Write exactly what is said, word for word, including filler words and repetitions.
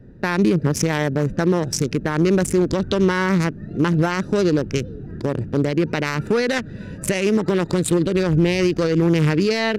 también, o sea, estamos, que también va a ser un costo más, más bajo de lo que correspondería para afuera. Seguimos con los consultorios médicos de lunes a viernes.